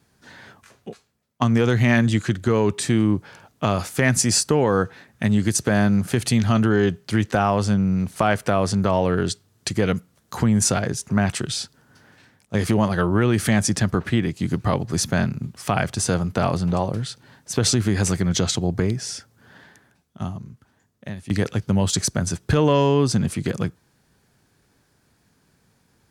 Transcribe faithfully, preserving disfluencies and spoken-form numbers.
On the other hand, you could go to a fancy store and you could spend fifteen hundred dollars, three thousand dollars, five thousand dollars to get a queen-sized mattress. Like if you want like a really fancy Tempur-Pedic, you could probably spend five to seven thousand dollars, especially if it has like an adjustable base. Um, and if you get like the most expensive pillows, and if you get like